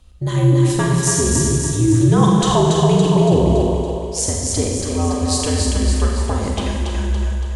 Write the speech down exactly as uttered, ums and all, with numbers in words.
Now fancy, you've not told me all, said Dick rather sternly for a quiet